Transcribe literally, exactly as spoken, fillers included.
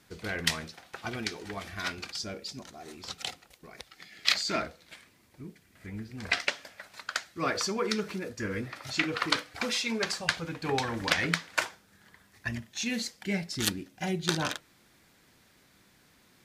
But bear in mind, I've only got one hand, so it's not that easy. Right, so, ooh, fingers in there. Right, so what you're looking at doing is you're looking at pushing the top of the door away and just getting the edge of that